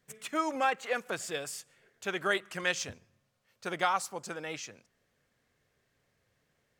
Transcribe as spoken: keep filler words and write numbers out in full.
too much emphasis to the Great Commission, to the gospel to the nations.